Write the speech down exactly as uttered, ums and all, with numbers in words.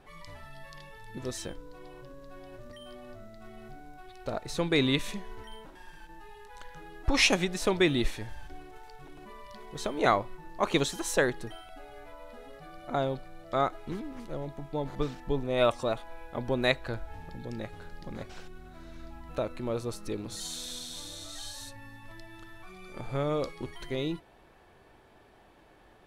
E você? Tá, isso é um Belief. Puxa vida, isso é um Belief. Você é um Miau. Ok, você tá certo. Ah, é um... Ah, hum, é uma, uma boneca. Uma boneca. Uma boneca, boneca. Tá, o que mais nós temos? Aham, uhum, o trem.